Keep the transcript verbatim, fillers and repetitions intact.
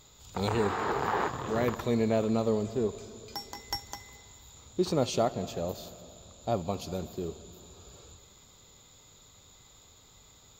I hear Brad cleaning out another one too. These are not shotgun shells. I have a bunch of them too.